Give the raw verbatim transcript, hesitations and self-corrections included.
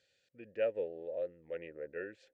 the devil on moneylenders.